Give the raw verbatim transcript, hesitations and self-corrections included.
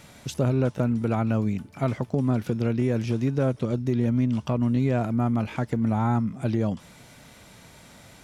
مستهلة بالعناوين. الحكومة الفيدرالية الجديدة تؤدي اليمين القانونية أمام الحاكم العام اليوم.